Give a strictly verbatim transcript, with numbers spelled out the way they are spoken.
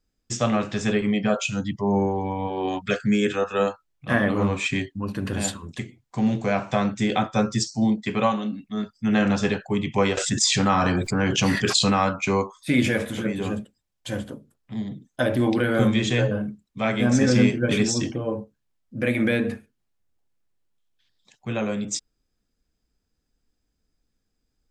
Ci stanno altre serie che mi piacciono, tipo Black Mirror, la, Eh, la quello conosci? molto Eh, interessante. che comunque ha tanti, ha tanti spunti, però non, non- non è una serie a cui ti puoi affezionare, perché non è che c'è un personaggio, Sì, certo, certo, capito? certo, certo. Mm. Eh, tipo pure Tu ehm, invece, eh, a me Vikings, ad esempio sì, piace diresti? molto Breaking Bad. Quella l'ho iniziata